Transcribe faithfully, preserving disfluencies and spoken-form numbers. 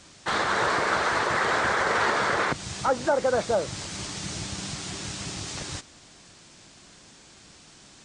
Aziz arkadaşlar,